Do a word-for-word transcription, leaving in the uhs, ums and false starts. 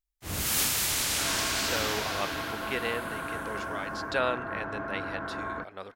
So uh, people get in, they get those rides done, and then they head to another